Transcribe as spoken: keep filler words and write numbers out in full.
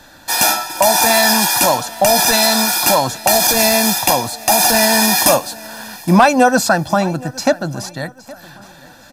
Open, close, open, close, open, close, open, close. You might notice I'm playing with the tip of the stick.